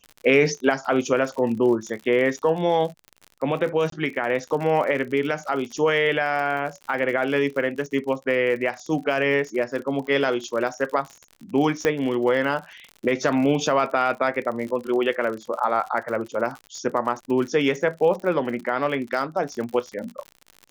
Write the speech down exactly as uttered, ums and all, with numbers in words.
es las habichuelas con dulce, que es como, ¿cómo te puedo explicar? Es como hervir las habichuelas, agregarle diferentes tipos de, de azúcares y hacer como que la habichuela sepa dulce y muy buena. Le echan mucha batata, que también contribuye a que, la, a, la, a que la habichuela sepa más dulce. Y ese postre el dominicano le encanta al cien por ciento.